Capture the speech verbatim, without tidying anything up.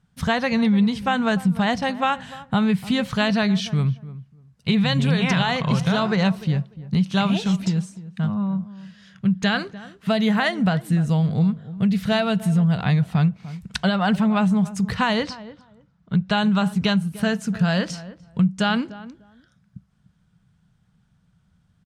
Freitag, an dem wir nicht waren, weil es ein Feiertag war, waren wir vier Freitage schwimmen. Eventuell Mehr, drei, oder? Ich glaube eher vier. Ich glaube Echt? schon vier. Ja. Oh. Und dann war die Hallenbad-Saison um und die Freibad-Saison hat angefangen. Und am Anfang war es noch zu kalt und dann war es die ganze Zeit zu kalt und dann